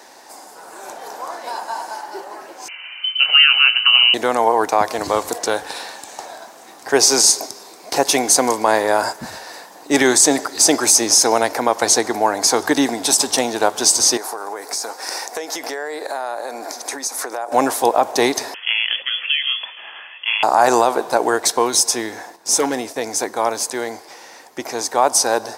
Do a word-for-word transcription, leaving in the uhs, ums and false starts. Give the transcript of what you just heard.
You don't know what we're talking about, but uh, Chris is catching some of my uh, idiosyncrasies, so when I come up I say good morning. So good evening, just to change it up, just to see if we're awake. So thank you, Gary uh, and Teresa, for that wonderful update. Uh, I love it that we're exposed to so many things that God is doing, because God said